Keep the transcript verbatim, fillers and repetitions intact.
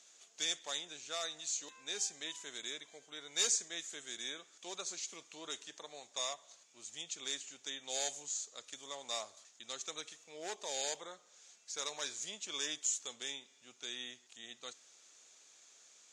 tempo ainda, já iniciou nesse mês de fevereiro e concluíram nesse mês de fevereiro toda essa estrutura aqui para montar os vinte leitos de U T I novos aqui do Leonardo. E nós estamos aqui com outra obra, que serão mais vinte leitos também de U T I que nós